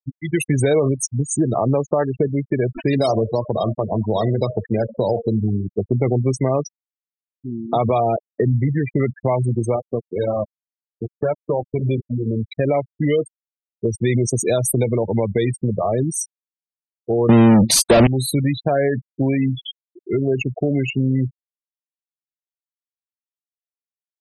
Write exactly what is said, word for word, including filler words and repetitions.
das Videospiel selber wird ein bisschen anders dargestellt durch den Erzähler, aber es war von Anfang an so angedacht, das merkst du auch, wenn du das Hintergrundwissen hast. Mhm. Aber im Videospiel wird quasi gesagt, dass er das Trapdoor findet, die in den Keller führt. Deswegen ist das erste Level auch immer Basement eins. Und dann musst du dich halt durch irgendwelche komischen